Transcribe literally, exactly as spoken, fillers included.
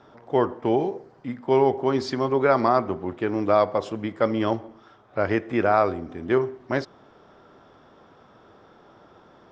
cortou e colocou em cima do gramado, porque não dava para subir caminhão para retirá-la, entendeu? Mas